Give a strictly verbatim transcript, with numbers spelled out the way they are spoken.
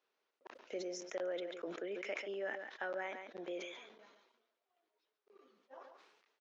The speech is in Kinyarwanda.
Perezida wa Repubulika iyo aba mbere